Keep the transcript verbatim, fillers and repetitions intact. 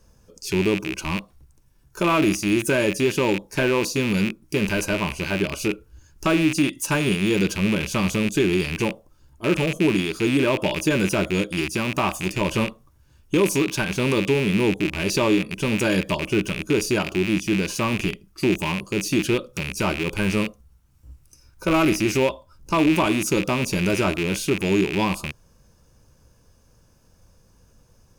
求得补偿。克拉里奇在接受开州新闻电台采访时还表示，他预计餐饮业的成本上升最为严重，儿童护理和医疗保健的价格也将大幅跳升，由此产生的多米诺骨牌效应正在导致整个西雅图地区的商品、住房和汽车等价格攀升。克拉里奇说，他无法预测当前的价格是否有望横